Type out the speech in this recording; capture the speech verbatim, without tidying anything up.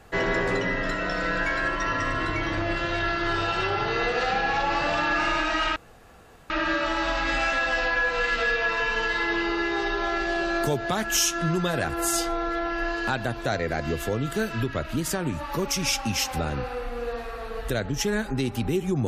Copaci numărați. Adaptare radiofonică după piesa lui Kocsis István. Traducerea de Tiberiu